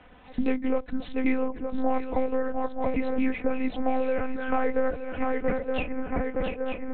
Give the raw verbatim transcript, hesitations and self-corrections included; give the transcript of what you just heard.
The glockenspiel plus more color, more bodies usually smaller and higher, higher, higher, higher.